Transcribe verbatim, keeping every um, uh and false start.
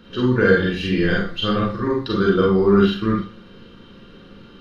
Scrittura e regia sono frutto del lavoro esclusivo